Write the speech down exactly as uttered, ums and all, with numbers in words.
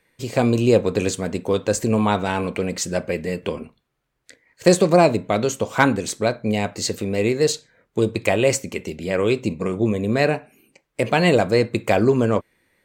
έχει χαμηλή αποτελεσματικότητα στην ομάδα άνω των εξήντα πέντε ετών. Χθες το βράδυ πάντως το Handelsblatt, μια από τις εφημερίδες που επικαλέστηκε τη διαρροή την προηγούμενη μέρα, επανέλαβε επικαλούμενο